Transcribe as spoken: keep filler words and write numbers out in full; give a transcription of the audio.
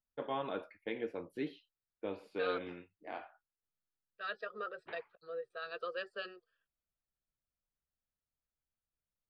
Azkaban als Gefängnis an sich, das, Ja, ähm, ja, da hatte ich auch immer Respekt vor, muss ich sagen. Also auch selbst wenn